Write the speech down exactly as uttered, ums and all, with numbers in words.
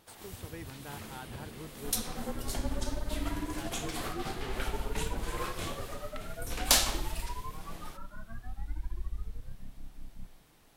सबैभन्दा आधारभूत